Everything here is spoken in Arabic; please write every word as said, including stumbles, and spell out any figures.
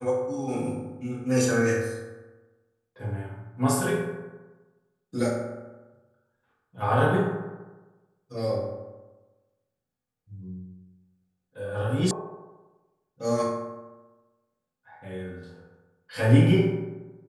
توقعه. م- ماشي انا جاهز. تمام. مصري؟ لا. عربي؟ اه. مم. آه، رئيس؟ اه. حلو. خليجي؟